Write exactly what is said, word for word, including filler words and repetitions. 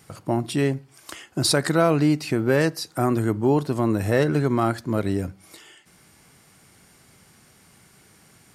Carpentier, een sacraal lied gewijd aan de geboorte van de heilige maagd Maria.